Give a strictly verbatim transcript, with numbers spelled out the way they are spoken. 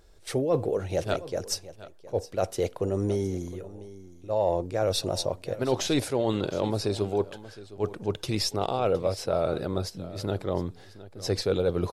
frågor helt ja. enkelt. Kopplat till ekonomi och lagar och sådana saker. Men också ifrån, om man säger så, vårt, vårt, vårt kristna arv. Alltså, vi snackar om den sexuella revolutionen.